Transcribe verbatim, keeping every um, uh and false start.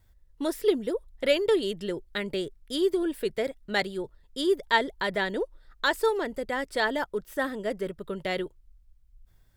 ముస్లింలు రెండు ఈద్లు అంటే ఈద్ ఉల్ ఫితర్ మరియు ఈద్ అల్ అధాను అసోమ్ అంతటా చాలా ఉత్సాహంగా జరుపుకుంటారు.